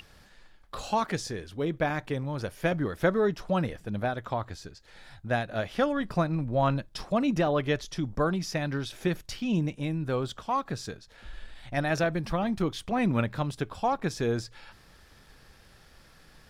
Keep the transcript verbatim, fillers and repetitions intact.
caucuses way back in, what was that, February, February twentieth, the Nevada caucuses, that uh, Hillary Clinton won twenty delegates to Bernie Sanders' fifteen in those caucuses. And as I've been trying to explain when it comes to caucuses,